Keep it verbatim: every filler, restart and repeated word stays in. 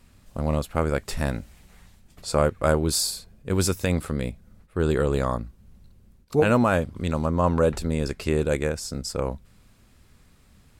when I was probably like ten. So I, I was, it was a thing for me really early on. Well, I know my, you know, my mom read to me as a kid, I guess, and so